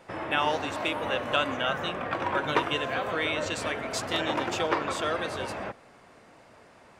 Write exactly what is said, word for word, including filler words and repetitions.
Now all these people that have done nothing are going to get it for free. It's just like extending the children's services.